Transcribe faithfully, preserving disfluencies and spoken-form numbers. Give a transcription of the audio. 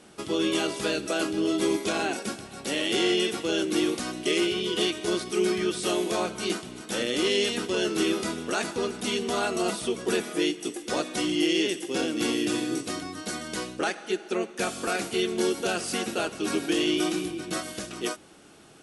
Põe as verbas no lugar, é Evanil. Quem reconstruiu São Roque é Evanil. Pra continuar nosso prefeito, vote Evanil. Pra que trocar, pra que mudar, se tá tudo bem?